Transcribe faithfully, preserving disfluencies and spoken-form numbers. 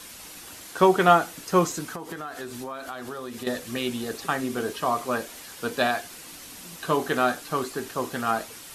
Coconut, toasted coconut is what I really get, maybe a tiny bit of chocolate, but that coconut, toasted coconut